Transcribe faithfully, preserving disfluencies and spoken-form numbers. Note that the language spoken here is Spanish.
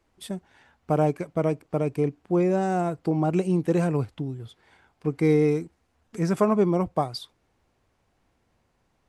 ¿sí? Para que, para, para que él pueda tomarle interés a los estudios. Porque ese fueron los primeros pasos.